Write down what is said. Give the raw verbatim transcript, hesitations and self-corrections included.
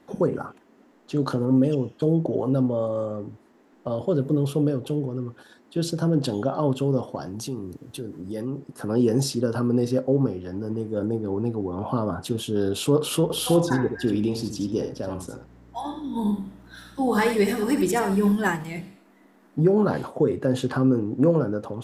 会啦，就可能没有中国那么，呃，或者不能说没有中国那么，就是他们整个澳洲的环境就沿可能沿袭了他们那些欧美人的那个那个那个文化嘛，就是说说说几点就一定是几点这样子。哦，我还以为他们会比较慵懒耶。慵懒会，但是他们慵懒的同